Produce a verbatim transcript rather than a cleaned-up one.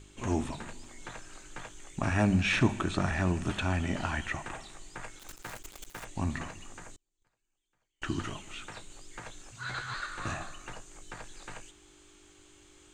Over. My hand shook as I held the tiny eye drop. One drop. Two drops. There.